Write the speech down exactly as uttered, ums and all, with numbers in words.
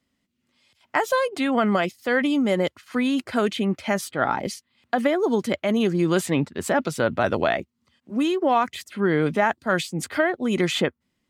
As I do on my thirty-minute free coaching test drives, available to any of you listening to this episode, by the way, we walked through that person's current leadership